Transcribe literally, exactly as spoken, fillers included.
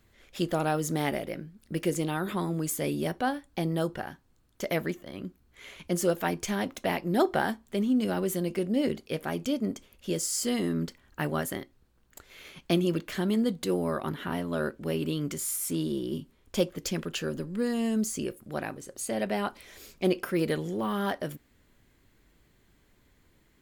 He thought I was mad at him because in our home we say yeppa and nopa to everything. And so if I typed back nopa, then he knew I was in a good mood. If I didn't, he assumed I wasn't. And he would come in the door on high alert, waiting to see, take the temperature of the room, see if what I was upset about. And it created a lot of